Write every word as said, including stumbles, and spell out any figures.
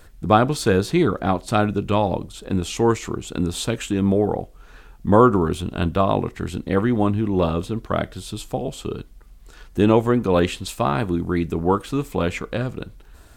The Bible says here, outside of the dogs and the sorcerers and the sexually immoral, murderers and idolaters, and everyone who loves and practices falsehood. Then over in Galatians five we read, the works of the flesh are evident.